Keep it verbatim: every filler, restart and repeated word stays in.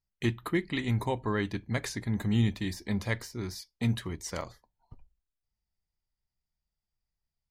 It quickly incorporated Mexican communities in Texas into itself.